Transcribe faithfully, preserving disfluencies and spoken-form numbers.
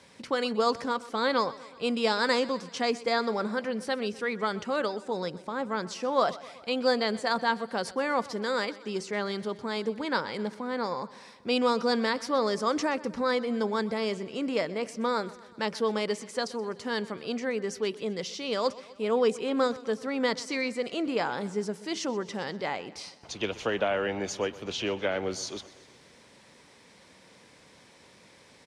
T twenty World Cup final. India unable to chase down the one hundred seventy-three run total, falling five runs short. England and South Africa square off tonight. The Australians will play the winner in the final. Meanwhile, Glenn Maxwell is on track to play in the one days in India next month. Maxwell made a successful return from injury this week in the Shield. He had always earmarked the three-match series in India as his official return date. To get a three-dayer in this week for the Shield game was, was